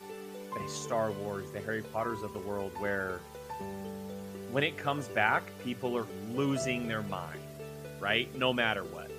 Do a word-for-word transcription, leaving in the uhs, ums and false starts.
the Star Wars, the Harry Potters of the world, where when it comes back, people are losing their mind, right? No matter what.